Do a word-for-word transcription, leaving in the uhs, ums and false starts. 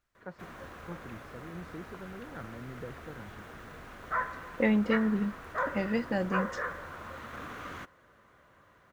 ficar triste, sabe? Eu não sei se vai melhorar, mas me dá esperança. Eu entendi. É verdade.